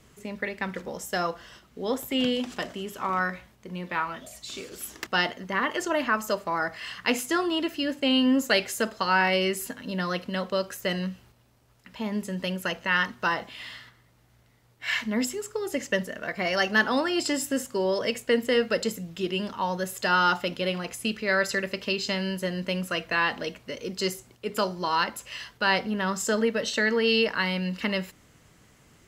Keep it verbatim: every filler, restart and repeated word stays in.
seem pretty comfortable. So we'll see, but these are the New Balance shoes. But that is what I have so far. I still need a few things like supplies, you know, like notebooks and pens and things like that, but nursing school is expensive, okay? Like, not only is just the school expensive, but just getting all the stuff and getting like C P R certifications and things like that, like it just, it's a lot. But, you know, slowly but surely I'm kind of